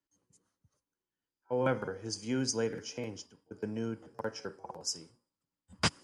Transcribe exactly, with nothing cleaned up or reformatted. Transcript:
However, his views later changed with the new departure policy.